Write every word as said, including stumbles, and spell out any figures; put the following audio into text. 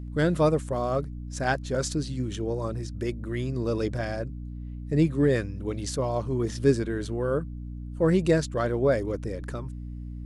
Grandfather Frog sat just as usual on his big green lily pad, and he grinned when he saw who his visitors were, for he guessed right away what they had come for.